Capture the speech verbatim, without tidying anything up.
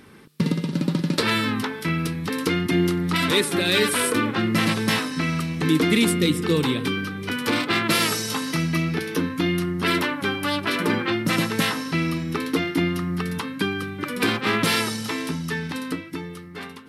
Esta es mi triste historia.